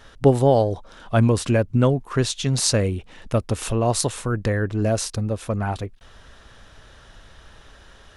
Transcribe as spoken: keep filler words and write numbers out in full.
Above all, I must let no Christian say that the philosopher dared less than the fanatic.